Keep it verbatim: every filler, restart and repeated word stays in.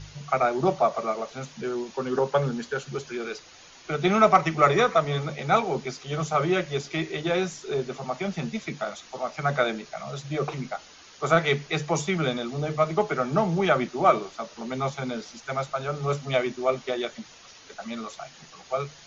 para Europa, para las relaciones de, con Europa en el Ministerio de Asuntos Exteriores. Pero tiene una particularidad también en, en algo, que es que yo no sabía, que es que ella es eh, de formación científica, es formación académica, ¿no? Es bioquímica. Cosa que es posible en el mundo diplomático, pero no muy habitual. O sea, por lo menos en el sistema español no es muy habitual que haya científicos, que también los hay, con lo cual